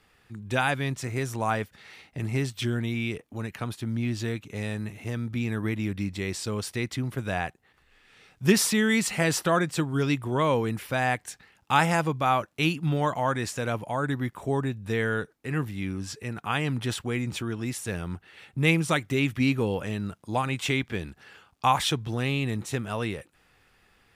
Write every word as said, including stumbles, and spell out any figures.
dive into his life and his journey when it comes to music and him being a radio D J. So stay tuned for that. This series has started to really grow. In fact, I have about eight more artists that have already recorded their interviews, and I am just waiting to release them. Names like Dave Beagle and Lonnie Chapin, Asha Blaine, and Tim Elliott.